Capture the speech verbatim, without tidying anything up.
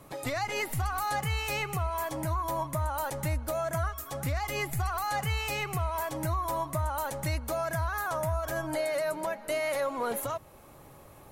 तेरी सारी मानू बात गोरा, तेरी सारी मानू बात गोरा, और नेम टेम सब